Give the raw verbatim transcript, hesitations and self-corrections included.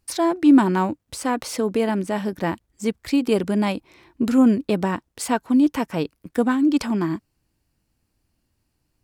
लेथ्रा बिमानाव फिसा फिसौ बेराम जाहोग्रा जिबख्रि देरबोनाय भ्रुण एबा फिसाख'नि थाखाय गोबां गिथावना।